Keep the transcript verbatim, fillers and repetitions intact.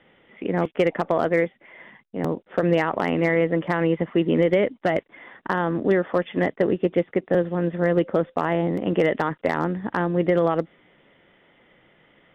you know, get a couple others, you know, from the outlying areas and counties if we needed it. But um, we were fortunate that we could just get those ones really close by and, and get it knocked down. Um, we did a lot of